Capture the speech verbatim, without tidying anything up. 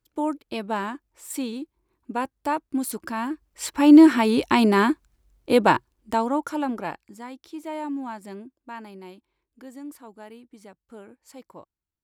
स्प'र्ट एबा सि, बाथटाब मुसुखा, सिफायनो हायि आयना, एबा दावराव खालामग्रा जायखि जाया मुवाजों बानायनाय गोजों सावगारि बिजाबफोर सायख'।